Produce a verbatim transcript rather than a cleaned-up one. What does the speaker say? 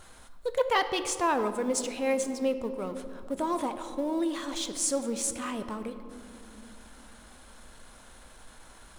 Look at that big star over Mister Harrison's maple grove, with all that holy hush of silvery sky about it.